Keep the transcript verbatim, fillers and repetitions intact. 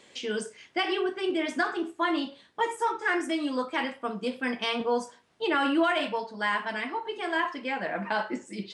issues that you would think there's nothing funny, but sometimes when you look at it from different angles, you know, you are able to laugh, and I hope we can laugh together about this issue.